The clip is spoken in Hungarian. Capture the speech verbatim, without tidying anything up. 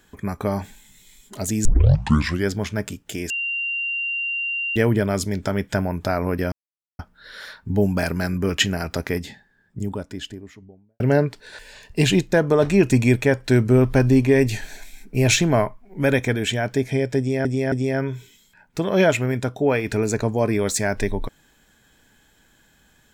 a, az íz, és hogy ez most nekik kész. Ugye ugyanaz, mint amit te mondtál, hogy a Bombermanből csináltak egy nyugati stílusú Bombermant, és itt ebből a Guilty Gear kettőből pedig egy ilyen sima verekedős játék helyett egy ilyen, egy ilyen, egy ilyen tudom, olyasmi, mint a Koei-től ezek a Warriors játékok.